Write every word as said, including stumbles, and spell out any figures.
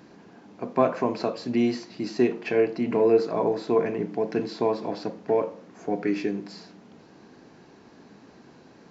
apart from subsidies he said charity dollars are also an important source of support for patients